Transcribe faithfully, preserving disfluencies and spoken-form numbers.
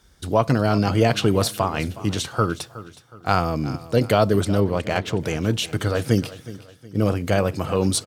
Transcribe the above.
He's walking around now. He actually was fine. He just hurt. Um, thank God there was no like actual damage, because I think, you know, with a guy like Mahomes,